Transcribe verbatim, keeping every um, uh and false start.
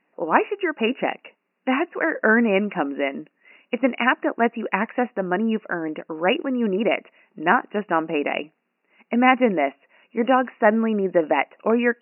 Why should your paycheck? That's where EarnIn comes in. It's an app that lets you access the money you've earned right when you need it, not just on payday. Imagine this. Your dog suddenly needs a vet, or your